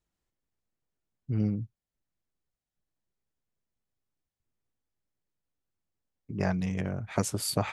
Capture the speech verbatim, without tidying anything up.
مم. يعني حاسس صح.